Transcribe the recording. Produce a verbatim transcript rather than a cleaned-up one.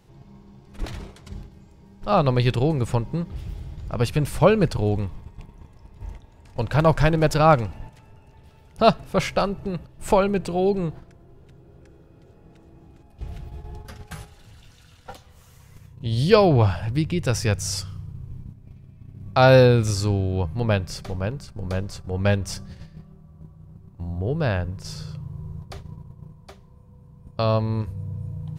Ah, nochmal hier Drogen gefunden. Aber ich bin voll mit Drogen. Und kann auch keine mehr tragen. Ha, verstanden. Voll mit Drogen. Yo, wie geht das jetzt? Also, Moment, Moment, Moment, Moment. Moment. Ähm...